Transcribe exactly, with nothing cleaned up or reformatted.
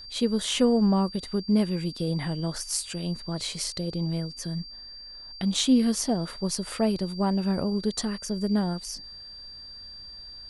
She was sure Margaret would never regain her lost strength while she stayed in Wilton, and she herself was afraid of one of her old attacks of the nerves.